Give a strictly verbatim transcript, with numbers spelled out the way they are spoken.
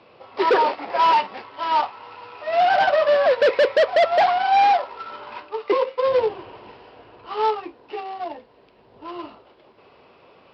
Oh, God, no.